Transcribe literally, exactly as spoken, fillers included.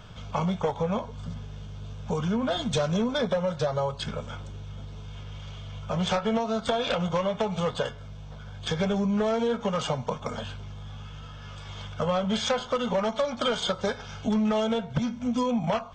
আমি কখনো পড়িও নাই, জানিও না, এটা আমার জানাও ছিল না। আমি স্বাধীনতা চাই, আমি গণতন্ত্র চাই, সেখানে উন্নয়নের কোনো সম্পর্ক নাই। এবং আমি বিশ্বাস করি গণতন্ত্রের সাথে উন্নয়নের বিন্দু মাত্র